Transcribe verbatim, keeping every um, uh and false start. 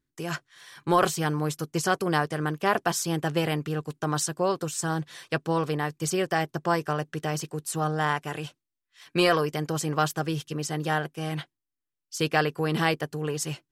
minuuttia. Morsian muistutti satunäytelmän kärpäsientä veren pilkuttamassa koltussaan, ja polvi näytti siltä, että paikalle pitäisi kutsua lääkäri. Mieluiten tosin vasta vihkimisen jälkeen. Sikäli kuin häitä tulisi,